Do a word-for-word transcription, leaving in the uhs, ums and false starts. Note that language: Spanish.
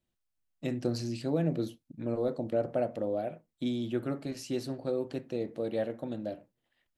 Entonces dije, bueno, pues me lo voy a comprar para probar y yo creo que sí es un juego que te podría recomendar.